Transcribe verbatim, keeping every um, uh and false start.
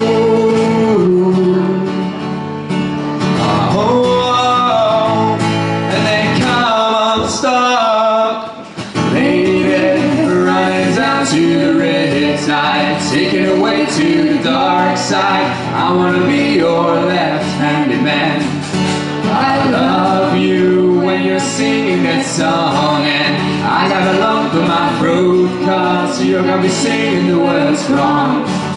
Taken away to the dark side. I wanna be your left-handed man. I love you when you're singing that song, and I got a lump in my throat 'cause you're gonna be singing the words wrong.